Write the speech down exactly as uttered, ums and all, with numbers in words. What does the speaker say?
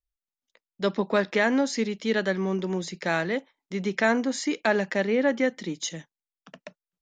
Dopo qualche anno si ritira dal mondo musicale, dedicandosi alla carriera di attrice.